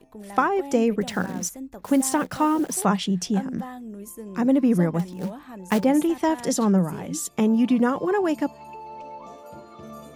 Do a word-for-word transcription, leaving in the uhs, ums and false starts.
Five-day returns. Quince.com slash ETM. I'm going to be real with you. Identity theft is on the rise, and you do not want to wake up